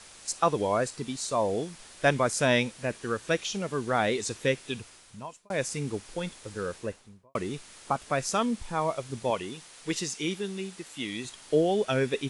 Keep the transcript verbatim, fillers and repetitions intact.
otherwise to be solved than by saying that the reflection of a ray is affected not by a single point of the reflecting body, but by some power of the body which is evenly diffused all over its